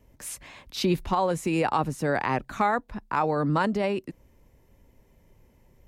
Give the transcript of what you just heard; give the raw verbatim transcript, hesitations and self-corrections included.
Chief Policy Officer at CARP, our Monday